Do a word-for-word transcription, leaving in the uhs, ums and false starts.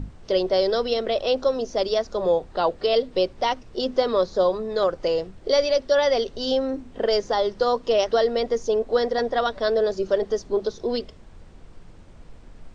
treinta de noviembre en comisarías como Cauquel, Petacc y Temozón Norte. La directora del I M S S resaltó que actualmente se encuentran trabajando en los diferentes puntos ubicados